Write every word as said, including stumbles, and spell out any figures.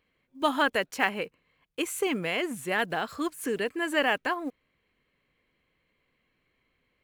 بہت اچھا ہے! اس سے میں زیادہ خوبصورت نظر آتا ہوں۔